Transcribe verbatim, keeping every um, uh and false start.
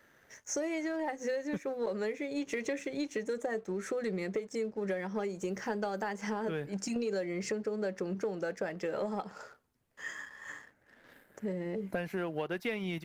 所以就感觉就是我们是一直就是一直都在读书里面被禁锢着，然后已经看到大家经历了人生中的种种的转折了。对，但是我的建议